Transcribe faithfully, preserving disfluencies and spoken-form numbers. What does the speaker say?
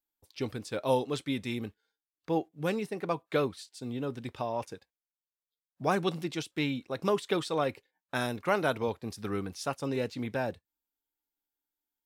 jump into, oh, it must be a demon. But when you think about ghosts and, you know, The Departed, why wouldn't it just be, like, most ghosts are like, and Grandad walked into the room and sat on the edge of my bed.